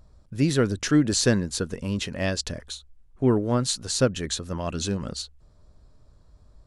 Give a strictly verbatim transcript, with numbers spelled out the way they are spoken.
These are the true descendants of the ancient Aztecs, who were once the subjects of the Montezumas.